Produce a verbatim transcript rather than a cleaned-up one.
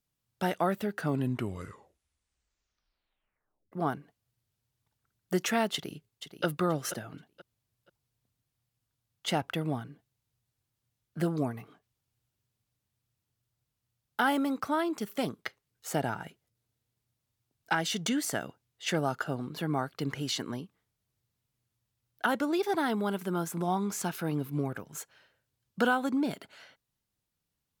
by Arthur Conan Doyle. one. The Tragedy of Burlstone. Chapter one. The Warning. "I am inclined to think," said I. "I should do so," Sherlock Holmes remarked impatiently. "I believe that I am one of the most long-suffering of mortals, but I'll admit